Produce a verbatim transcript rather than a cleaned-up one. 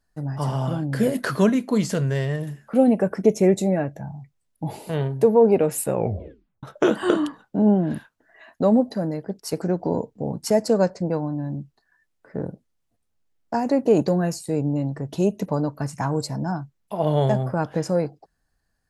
네, 맞아. 아, 그런, 그, 그걸 잊고 있었네. 그러니까 그게 제일 중요하다. 어, 응, 뚜벅이로서. 음, 너무 편해. 그치? 그리고 뭐 지하철 같은 경우는 그 빠르게 이동할 수 있는 그 게이트 번호까지 나오잖아. 딱 그 어, 앞에 서 있고.